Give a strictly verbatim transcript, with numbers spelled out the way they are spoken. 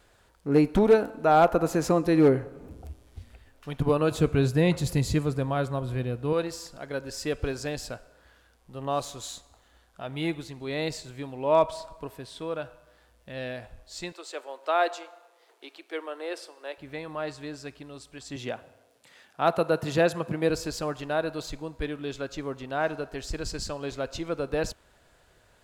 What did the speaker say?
Leitura da ata da sessão anterior. Muito boa noite, senhor presidente, extensivo aos demais nobres vereadores. Agradecer a presença dos nossos amigos imbuenses, Vilmo Lopes, a professora. É, sintam-se à vontade e que permaneçam, né, que venham mais vezes aqui nos prestigiar. Ata da trigésima primeira sessão ordinária do segundo período legislativo ordinário, da terceira sessão legislativa da décima